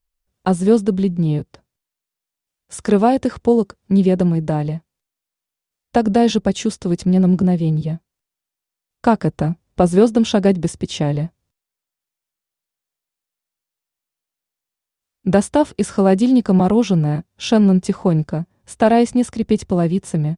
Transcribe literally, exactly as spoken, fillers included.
А звезды бледнеют. Скрывает их полог неведомой дали. Так дай же почувствовать мне на мгновенье. Как это, по звездам шагать без печали? Достав из холодильника мороженое, Шеннон тихонько, стараясь не скрипеть половицами,